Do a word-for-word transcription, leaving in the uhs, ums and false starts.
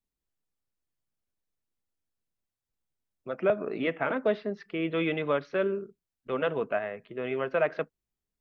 मतलब ये था ना क्वेश्चंस कि जो यूनिवर्सल डोनर होता है, कि जो यूनिवर्सल एक्सेप्ट